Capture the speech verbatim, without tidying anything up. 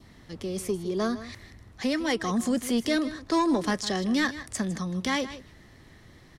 嘅事宜啦，係因為港府至今都無法掌握陳同佳